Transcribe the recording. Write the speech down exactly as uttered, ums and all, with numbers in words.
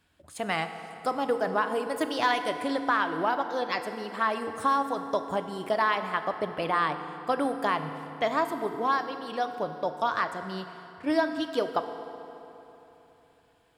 ใช่ไหมก็มาดูกันว่าเฮ้ยมันจะมีอะไรเกิดขึ้นหรือเปล่าหรือว่าบังเอิญอาจจะมีพายุเข้าฝนตกพอดีก็ได้นะคะก็เป็นไปได้ก็ดูกันแต่ถ้าสมมติว่าไม่มีเรื่องฝนตกก็อาจจะมีเรื่องที่เกี่ยวกับ